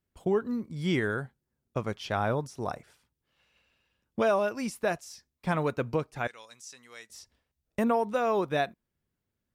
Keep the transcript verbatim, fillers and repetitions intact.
important year of a child's life. Well, at least that's kind of what the book title insinuates. And although that